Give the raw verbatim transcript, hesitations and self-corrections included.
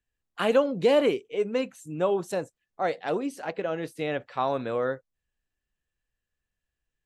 I don't get it. It makes no sense. All right, at least I could understand if Colin Miller